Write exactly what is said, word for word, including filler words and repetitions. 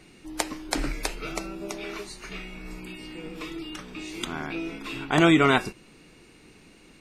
Alright. I know you don't have to